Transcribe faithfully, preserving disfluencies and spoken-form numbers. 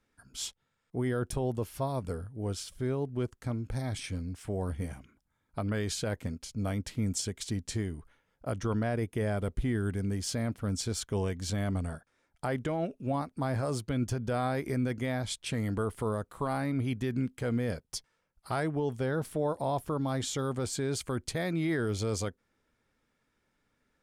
We are told the Father was filled with compassion for him. On May second, nineteen sixty-two, a dramatic ad appeared in the San Francisco Examiner. "I don't want my husband to die in the gas chamber for a crime he didn't commit. I will therefore offer my services for ten years as a..."